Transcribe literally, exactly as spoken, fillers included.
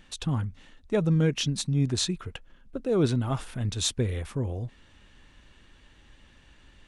This time the other merchants knew the secret, but there was enough and to spare for all.